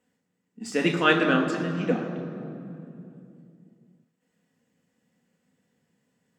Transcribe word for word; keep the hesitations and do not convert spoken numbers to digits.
Instead, he climbed the mountain and he died.